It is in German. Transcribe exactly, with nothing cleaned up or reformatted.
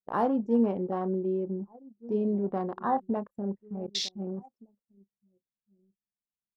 All die Dinge in deinem Leben, denen du deine Aufmerksamkeit schenkst